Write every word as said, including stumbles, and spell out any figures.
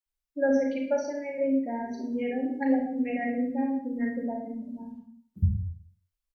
Los equipos en negrita ascendieron a la Primera Liga al final de la temporada.